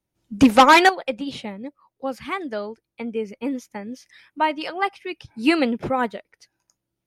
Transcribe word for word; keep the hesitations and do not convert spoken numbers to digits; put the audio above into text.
The vinyl edition was handled in this instance by the Electric Human Project.